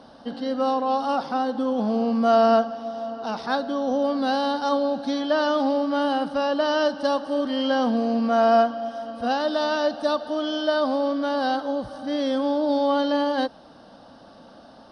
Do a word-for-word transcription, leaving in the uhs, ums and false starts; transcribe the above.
كبر أحدهما أحدهما أو كلاهما فلا تقل لهما فلا تقل لهما أف ولا